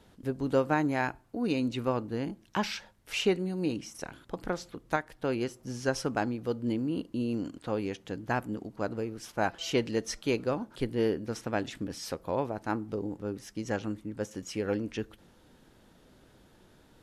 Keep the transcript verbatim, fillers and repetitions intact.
wybudowania ujęć wody aż w siedmiu miejscach. Po prostu tak to jest z zasobami wodnymi i to jeszcze dawny układ województwa siedleckiego, kiedy dostawaliśmy z Sokołowa, tam był Wojewódzki Zarząd Inwestycji Rolniczych.